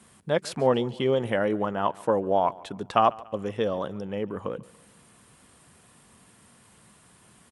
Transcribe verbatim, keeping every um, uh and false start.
Next morning, Hugh and Harry went out for a walk to the top of a hill in the neighborhood.